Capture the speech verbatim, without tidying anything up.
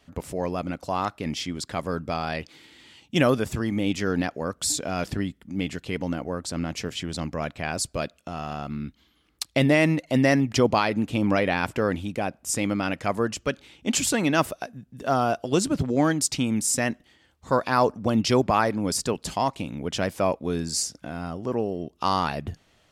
before eleven o'clock, and she was covered by, you know, the three major networks, uh, three major cable networks. I'm not sure if she was on broadcast, but um, and then and then Joe Biden came right after, and he got the same amount of coverage. But interesting enough, uh, Elizabeth Warren's team sent her out when Joe Biden was still talking, which I thought was uh, a little odd.